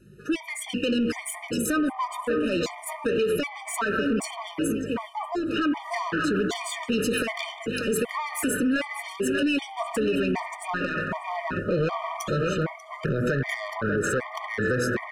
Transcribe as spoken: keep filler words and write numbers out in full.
Previously been in place in some locations, but the offending cycle continues. All can be done to reduce repeat offending, as the current system is only delivering notified outcome.